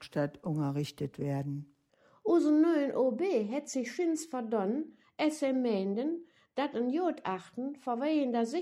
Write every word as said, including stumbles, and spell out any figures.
Stadt unterrichtet werden. Unser neuen O B hat sich schins verdonn, es meinen, dat ein Jotachten verwehender